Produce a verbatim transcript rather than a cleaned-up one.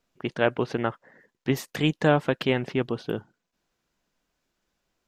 drei Busse nach Bistrița verkehren vier Busse.